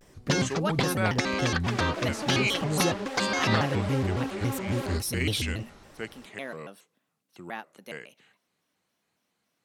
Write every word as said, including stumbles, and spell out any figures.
Welcome back. Information taken care of throughout the day.